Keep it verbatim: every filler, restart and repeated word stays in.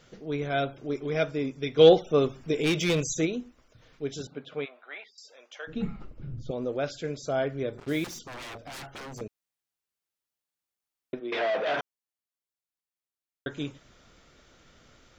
we have we, we have the, the Gulf of the Aegean Sea, which is between Greece and Turkey. So on the western side, we have Greece, we have Athens, and we have Turkey.